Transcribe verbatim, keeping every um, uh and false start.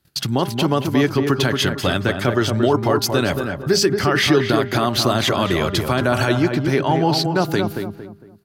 Month-to-month vehicle protection plan that covers more parts than ever. Visit carshield dot com slash audio to find out how you can pay almost nothing